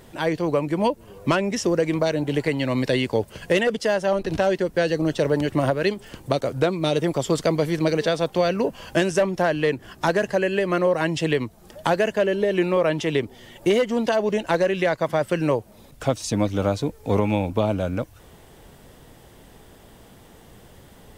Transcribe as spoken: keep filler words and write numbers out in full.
አይቶ ገምግሞ መንግስት ወደ ግንባር እንዲልከኝ ነው የሚጠይቀው እኔ ብቻ ሳይሆን ጥንታዊ ኢትዮጵያ ጀግኖች አርበኞች ማህበርም በቀደም ማለትም ከሶስት ቀን በፊት መግለጫ ሰጥተዋል እንዘምታለን አገር ከሌለ መኖር አንችልም አገር ከሌለ ልኖር አንችልም ይሄ ጁንታ ቡድን አገር ሊያከፋፍል ነው ከፍ ሲሞት ለራሱ ኦሮሞ ባህል አለው